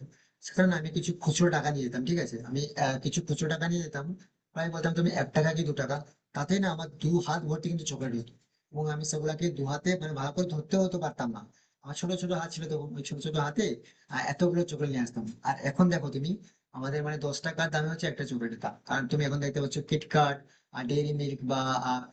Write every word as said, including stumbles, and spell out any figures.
সেখানে আমি কিছু খুচরো টাকা নিয়ে যেতাম, ঠিক আছে, আমি আহ, কিছু খুচরো টাকা নিয়ে যেতাম। প্রায় বলতাম তুমি এক টাকা কি দু টাকা, তাতে না আমার দু হাত ভর্তি কিন্তু চকলেট হতো। এবং আমি সেগুলাকে দু হাতে মানে ভালো করে ধরতে হতে পারতাম না, আমার ছোট ছোট হাত ছিল তখন, ওই ছোট ছোট হাতে আহ, এতগুলো চকলেট নিয়ে আসতাম। আর এখন দেখো তুমি, আমাদের মানে দশ টাকার দামে হচ্ছে একটা চকলেটের দাম, কারণ তুমি এখন দেখতে পাচ্ছ কিটক্যাট আর ডেইরি মিল্ক বা